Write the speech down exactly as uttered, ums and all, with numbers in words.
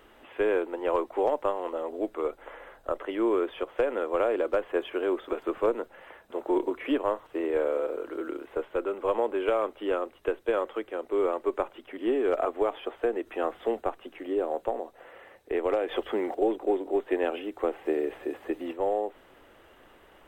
fait de manière courante. Hein. On a un groupe, un trio sur scène, voilà, et la basse est assurée au sous-bassophone, donc au, au cuivre. Hein. C'est, euh, le, le, ça, ça donne vraiment déjà un petit, un petit aspect, un truc un peu, un peu particulier à voir sur scène, et puis un son particulier à entendre. Et voilà, et surtout une grosse, grosse, grosse énergie, quoi. C'est, c'est, c'est vivant.